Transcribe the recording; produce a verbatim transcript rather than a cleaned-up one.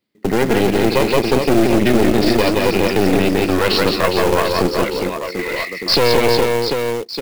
derivative is also something we can do in this level and make the rest of the puzzle a lot simpler. So, so, so, so